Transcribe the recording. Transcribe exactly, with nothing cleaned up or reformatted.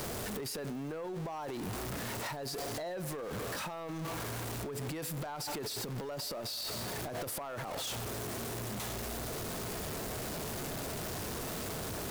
They said nobody has ever come with gift baskets to bless us at the firehouse.